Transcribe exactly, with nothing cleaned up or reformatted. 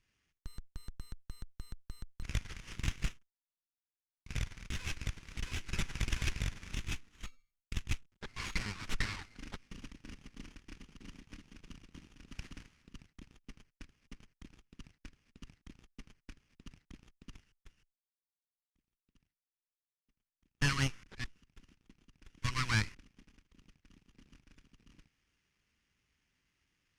On my way.